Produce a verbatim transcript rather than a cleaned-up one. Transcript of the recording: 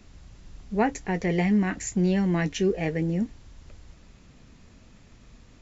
what are the landmarks near Maju Avenue